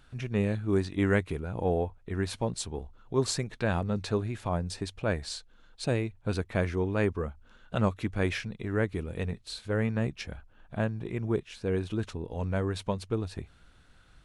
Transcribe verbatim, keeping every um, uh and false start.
An engineer who is irregular or irresponsible will sink down until he finds his place, say as a casual labourer, an occupation irregular in its very nature, and in which there is little or no responsibility.